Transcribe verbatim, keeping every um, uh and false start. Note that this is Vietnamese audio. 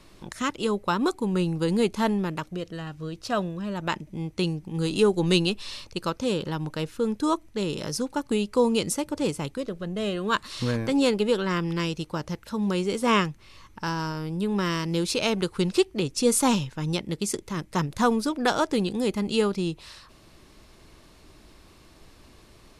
khát yêu quá mức của mình với người thân, mà đặc biệt là với chồng hay là bạn tình, người yêu của mình ấy, thì có thể là một cái phương thuốc để giúp các quý cô nghiện sách có thể giải quyết được vấn đề, đúng không ạ? Vâng. Tất nhiên cái việc làm này thì quả thật không mấy dễ dàng. À, nhưng mà nếu chị em được khuyến khích để chia sẻ và nhận được cái sự cảm thông giúp đỡ từ những người thân yêu thì